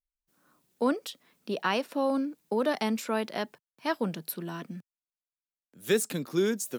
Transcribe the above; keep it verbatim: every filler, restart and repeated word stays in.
und die iPhone- oder Android-App herunterzuladen. This concludes the